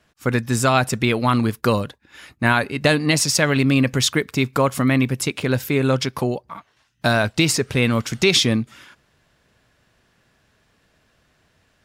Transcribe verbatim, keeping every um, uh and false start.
for the desire to be at one with God. Now, it don't necessarily mean a prescriptive God from any particular theological uh, discipline or tradition,